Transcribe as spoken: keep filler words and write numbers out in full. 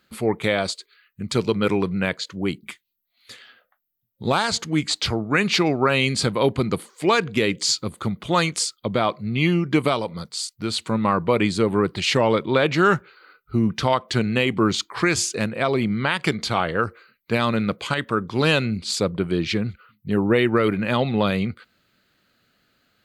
forecast until the middle of next week. Last week's torrential rains have opened the floodgates of complaints about new developments. This from our buddies over at the Charlotte Ledger, who talked to neighbors Chris and Ellie McIntyre down in the Piper Glen subdivision near Ray Road and Elm Lane.